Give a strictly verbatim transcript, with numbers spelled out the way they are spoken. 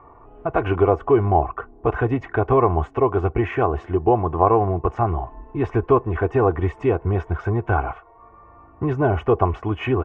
а также городской морг, подходить к которому строго запрещалось любому дворовому пацану, если тот не хотел огрести от местных санитаров. Не знаю, что там случилось.